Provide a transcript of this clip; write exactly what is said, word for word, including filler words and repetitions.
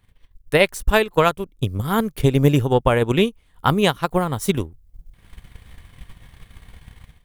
Tax file কৰাটোত ইমান খেলিমেলি হ'ব পাৰে বুলি আমি আশা কৰা নাছিলোঁ!